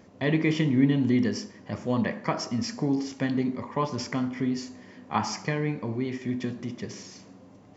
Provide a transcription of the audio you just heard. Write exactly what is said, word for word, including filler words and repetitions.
Education union leaders have warned that cuts in school spending across the countries are scaring away future teachers